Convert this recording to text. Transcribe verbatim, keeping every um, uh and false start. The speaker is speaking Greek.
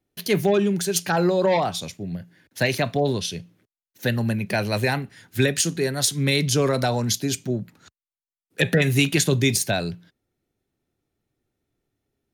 και volume, ξέρεις, καλό ρόας, ας πούμε. Θα έχει απόδοση φαινομενικά. Δηλαδή, αν βλέπεις ότι ένας major ανταγωνιστής που επενδύει και στο digital